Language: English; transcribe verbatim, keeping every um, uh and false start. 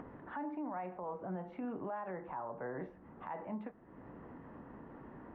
Hunting rifles in the two latter calibers had inter